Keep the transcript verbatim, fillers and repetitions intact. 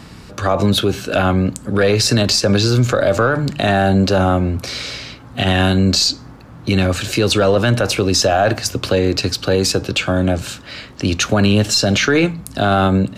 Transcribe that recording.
problems with um, race and anti-Semitism forever, and um, and you know, if it feels relevant, that's really sad because the play takes place at the turn of the twentieth century. Um,